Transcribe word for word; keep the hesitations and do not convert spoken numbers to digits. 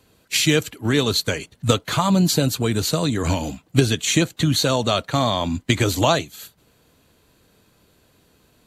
Shift Real Estate, the common sense way to sell your home. Visit shift to sell dot com because life